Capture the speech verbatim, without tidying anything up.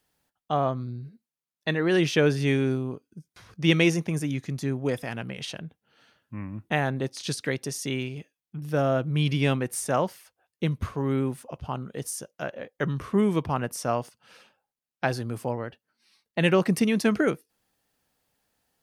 Um, and it really shows you the amazing things that you can do with animation. Mm. And it's just great to see the medium itself improve upon its uh, improve upon itself as we move forward, and it'll continue to improve.